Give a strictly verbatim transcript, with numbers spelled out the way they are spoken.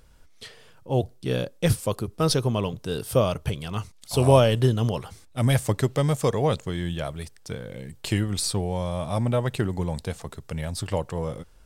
Och eh, F A-cupen ska komma långt i för pengarna. Så ja. Vad är dina mål? Ja, men F A-cupen med förra året var ju jävligt eh, kul. Så ja, men det var kul att gå långt i F A-cupen igen såklart. Och